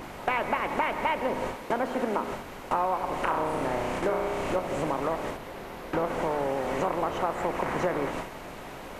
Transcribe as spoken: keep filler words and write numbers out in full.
بعد بعد بعد بعد لا ماشي تما. ها هو واحد القارون لوح لوح الزمر لوح لوح وزر لاشاص وكب جريد